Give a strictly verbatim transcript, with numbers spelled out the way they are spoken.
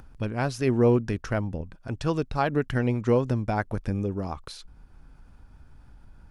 but as they rowed they trembled, until the tide returning drove them back within the rocks.